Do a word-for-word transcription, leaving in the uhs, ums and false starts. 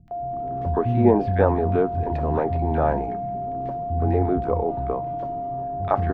where he and his family lived until nineteen ninety, when they moved to Oakville. After